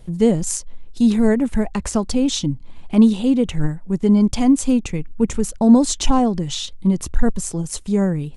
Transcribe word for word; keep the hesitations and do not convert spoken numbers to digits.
this, he heard of her exaltation, and he hated her with an intense hatred which was almost childish in its purposeless fury.